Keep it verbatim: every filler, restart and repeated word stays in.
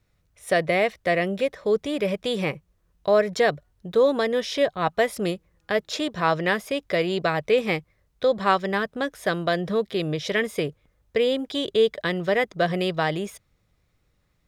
सदैव तरंगित होती रहती हैं, और जब, दो मनुष्य आपस में, अच्छी भावना से करीब आते हैं, तो भावनात्मक संबंधों के मिश्रण से, प्रेम की एक अनवरत बहने वाली